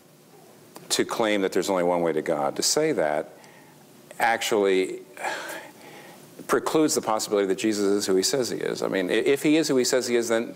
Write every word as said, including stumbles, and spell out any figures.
to claim that there's only one way to God. To say that actually precludes the possibility that Jesus is who he says he is. I mean, if he is who he says he is, then